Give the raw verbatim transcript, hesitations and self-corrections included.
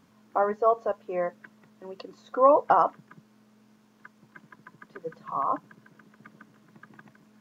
our results up here, and we can scroll up to the top.